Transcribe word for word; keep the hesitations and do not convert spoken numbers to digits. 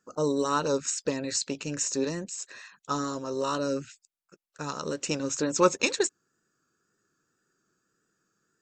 a lot of Spanish speaking students, um, a lot of uh, Latino students. What's interesting